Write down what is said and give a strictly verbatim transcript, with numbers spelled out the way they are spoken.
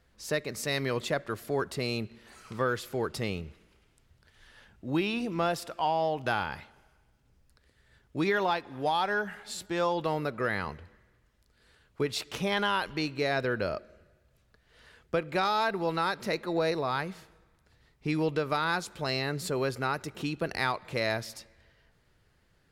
Second Samuel chapter fourteen, verse fourteen. We must all die. We are like water spilled on the ground, which cannot be gathered up. But God will not take away life. He will devise plans so as not to keep an outcast